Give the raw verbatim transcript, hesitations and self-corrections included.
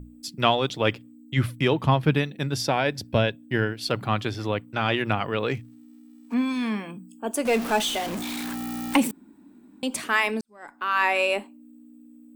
knowledge. Like you feel confident in the sides, but your subconscious is like, nah, you're not really. Mm, that's a good question. I think times where I